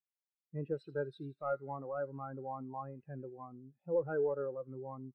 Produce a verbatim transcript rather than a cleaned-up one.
Manchester By the Sea five to one, Arrival nine to one, Lion ten to one, Hell or High Water eleven to one,